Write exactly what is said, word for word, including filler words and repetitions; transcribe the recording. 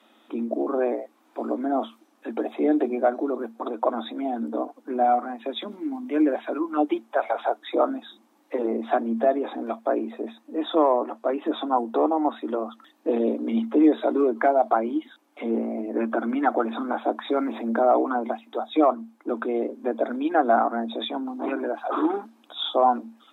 que incurre, por lo menos el presidente, que calculo que es por desconocimiento. La Organización Mundial de la Salud no dicta las acciones eh, sanitarias en los países. Eso, los países son autónomos y los eh, ministerios de salud de cada país eh, determina cuáles son las acciones en cada una de las situaciones. Lo que determina la Organización Mundial de la Salud son